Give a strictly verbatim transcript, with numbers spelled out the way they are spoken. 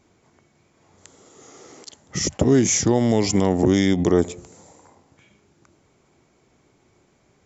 что еще можно выбрать